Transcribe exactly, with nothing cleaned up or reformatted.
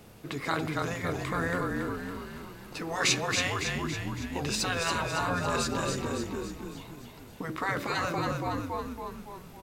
to contemplate on prayer, to worship, and to set it out for our destiny. We pray, Father,